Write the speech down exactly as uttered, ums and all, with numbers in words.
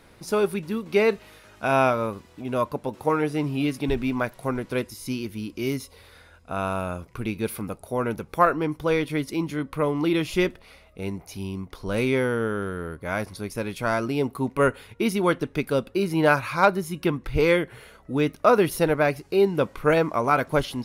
So if we do get, uh, you know, a couple corners in, he is going to be my corner threat to see if he is uh, pretty good from the corner department. Player traits, injury prone, leadership, and team player. Guys, I'm so excited to try Liam Cooper. Is he worth the pickup? Is he not? How does he compare with other center backs in the Prem? A lot of questions